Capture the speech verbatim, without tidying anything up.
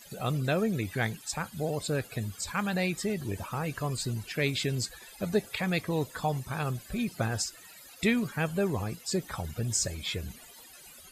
unknowingly drank tap water contaminated with high concentrations of the chemical compound P FAS do have the right to compensation.